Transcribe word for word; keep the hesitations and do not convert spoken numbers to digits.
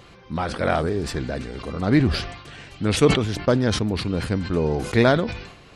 Más grave es el daño del coronavirus. Nosotros, España, somos un ejemplo claro